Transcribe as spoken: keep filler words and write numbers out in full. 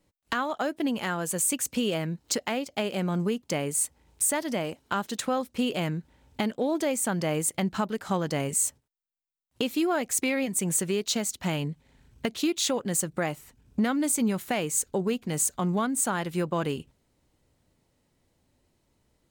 Our opening hours are six p m to eight a m on weekdays, Saturday after twelve p m, and all-day Sundays and public holidays. If you are experiencing severe chest pain, acute shortness of breath, numbness in your face or weakness on one side of your body,